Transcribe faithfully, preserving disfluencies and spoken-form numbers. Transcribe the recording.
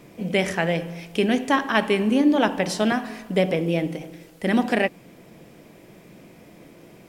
dejadez, que no está atendiendo a las personas dependientes. Tenemos que